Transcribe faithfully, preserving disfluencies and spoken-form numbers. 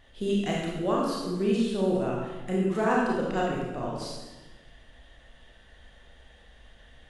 He at once reached over and grabbed the public pulse.